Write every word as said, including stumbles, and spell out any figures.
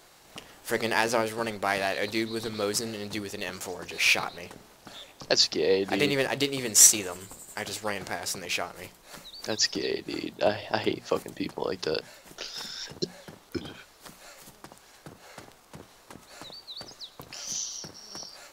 Freaking, as I was running by that, a dude with a Mosin and a dude with an M four just shot me. That's gay, dude. I didn't even, I didn't even see them. I just ran past and they shot me. That's gay, dude. I, I hate fucking people like that.